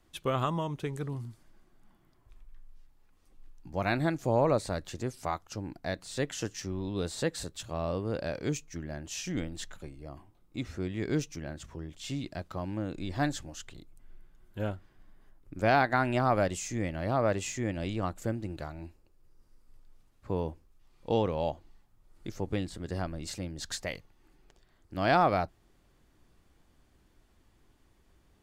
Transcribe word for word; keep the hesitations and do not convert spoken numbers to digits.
spørge ham om, tænker du? Hvordan han forholder sig til det faktum, at seksogtyve ud af seksogtredive af Østjyllands syrienskrigere, ifølge Østjyllands politi, er kommet i hans moské. Ja. Hver gang jeg har været i Syrien, og jeg har været i Syrien og Irak femten gange på otte år, i forbindelse med det her med Islamisk Stat. Når jeg har været